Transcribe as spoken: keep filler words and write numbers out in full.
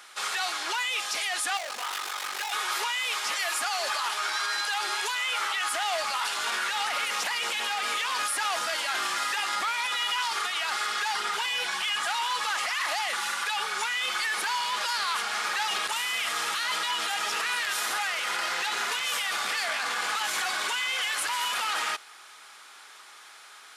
The wait is over. The wait is over. The wait is over. No, he's taking the yokes off of you. The burning off of you. The wait is over. Hey, hey. The wait is over. The wait, I know the time frame, the waiting period, but the wait is over.